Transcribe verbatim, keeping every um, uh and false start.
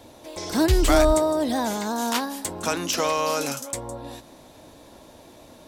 Controller. Right. Controller.